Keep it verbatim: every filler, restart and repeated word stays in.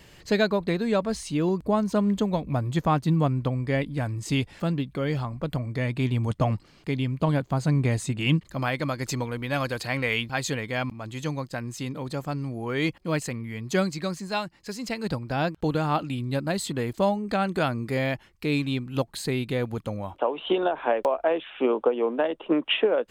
世界各地都有不少關心中國民主發展運動嘅人士，分別舉行不同嘅紀念活動，紀念當日發生嘅事件。咁喺今日嘅節目裏面呢，我就請嚟喺雪梨嘅民主中國陣線澳洲分會一位成員張志剛先生。首先請佢同大家報道下連日喺雪梨坊間舉行嘅紀念六四嘅活動。首先呢係個 Ashfield 嘅 Uniting Church